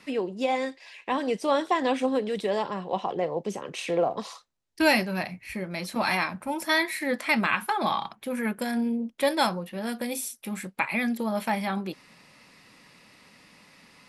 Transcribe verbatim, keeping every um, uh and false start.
有烟，然后你做完饭的时候你就觉得啊，我好累，我不想吃了。对对，是没错。哎呀，中餐是太麻烦了，就是跟真的，我觉得跟西就是白人做的饭相比。